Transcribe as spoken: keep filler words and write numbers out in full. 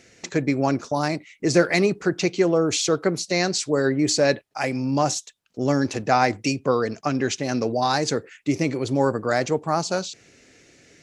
could be one client. Is there any particular circumstance where you said, I must learn to dive deeper and understand the whys, or do you think it was more of a gradual process?